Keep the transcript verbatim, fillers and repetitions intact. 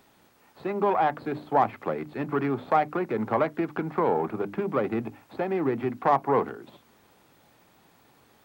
Single-axis swash plates introduce cyclic and collective control to the two-bladed, semi-rigid prop rotors.